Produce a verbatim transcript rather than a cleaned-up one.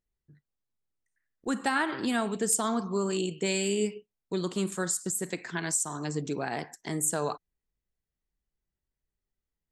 With that, you know, with the song with Willie, they were looking for a specific kind of song as a duet. And so